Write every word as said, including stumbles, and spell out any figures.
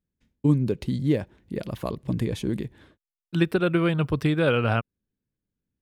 under tio i alla fall på en T tjugo. Lite där du var inne på tidigare det här.